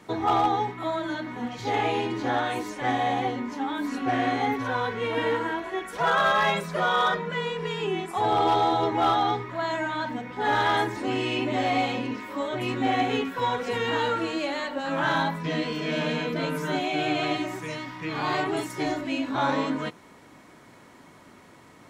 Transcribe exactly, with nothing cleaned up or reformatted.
All of the change I spent on you, spent on you. Have the time's gone, maybe it's all wrong. Where are the plans we made for we made for two? Happy ever after didn't exist. I would still be home.